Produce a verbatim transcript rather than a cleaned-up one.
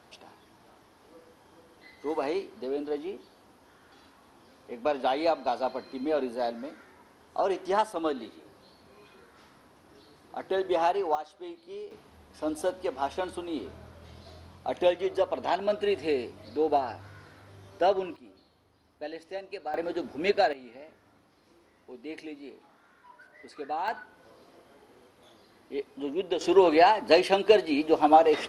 तो भाई देवेंद्र जी, एक बार जाइए आप गाज़ा पट्टी में और इजराइल में और इतिहास समझ लीजिए। अटल बिहारी वाजपेयी की संसद के भाषण सुनिए। अटल जी जब प्रधानमंत्री थे दो बार, तब उनकी पैलेस्टाइन के बारे में जो भूमिका रही है वो देख लीजिए। उसके बाद ये जो युद्ध शुरू हो गया, जयशंकर जी जो हमारे